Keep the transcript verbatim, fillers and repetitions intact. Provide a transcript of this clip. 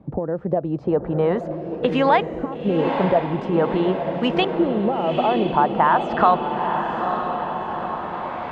Reporter for W T O P News. If you like news from W T O P, we think you'll love our new podcast called